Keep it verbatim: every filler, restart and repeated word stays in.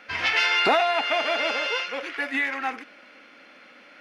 Te dieron algo.